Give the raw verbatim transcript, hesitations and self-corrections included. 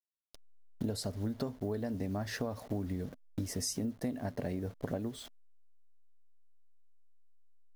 Los adultos vuelan de mayo a julio y se sienten atraídos por la luz.